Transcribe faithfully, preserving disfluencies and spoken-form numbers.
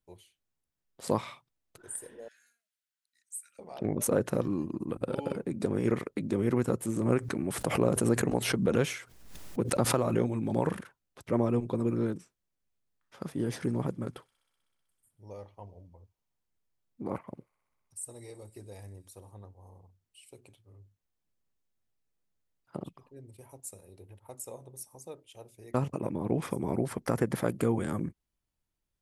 خش. صح. يا سلام. سلام على المعلومات. وساعتها ال- قول. الجماهير الجماهير بتاعت الزمالك كان مفتوح لها تذاكر ماتش ببلاش، واتقفل عليهم الممر، واترمى عليهم قنابل غاز، ففي عشرين واحد ماتوا. الله يرحمهم برضه. الله يرحمه. بس انا جايبها كده يعني بصراحة، انا ما مش فاكر. مش فاكر ان في حادثة غير حادثة واحدة بس حصلت، مش عارف هي لا كانت لا لا، ايه. معروفة معروفة بتاعت الدفاع الجوي يا عم.